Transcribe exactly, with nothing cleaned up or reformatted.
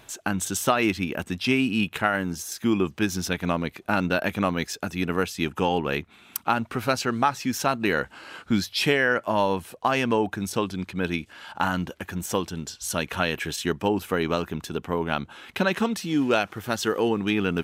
and Society at the J E Cairns School of Business Economic and uh, Economics at the University of Galway, and Professor Matthew Sadlier, who's chair of I M O Consultant Committee and a consultant psychiatrist. You're both very welcome to the programme. Can I come to you, uh, Professor Owen Whelan,